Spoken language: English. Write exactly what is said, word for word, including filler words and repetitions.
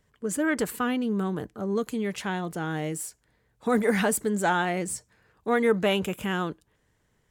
Was there a defining moment, a look in your child's eyes, or in your husband's eyes, or in your bank account,